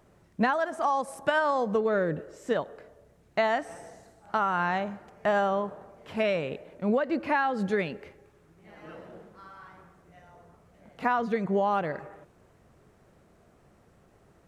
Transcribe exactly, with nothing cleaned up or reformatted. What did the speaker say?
Now let us all spell the word silk. S I L K. And what do cows drink? Cows drink water.